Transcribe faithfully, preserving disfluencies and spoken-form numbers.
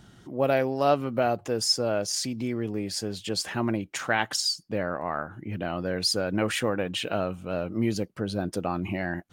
What I love about this uh, C D release is just how many tracks there are. You know, there's uh, no shortage of uh, music presented on here.